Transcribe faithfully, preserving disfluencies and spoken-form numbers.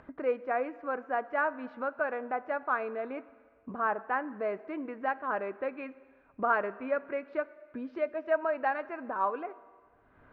त्रेचाळीस वर्साच्या विश्वकरंडाच्या फायनलींत भारतान वेस्ट इंडिजाक हारयतकीच भारतीय प्रेक्षक पिशे कशे मैदानाचेर धांवले.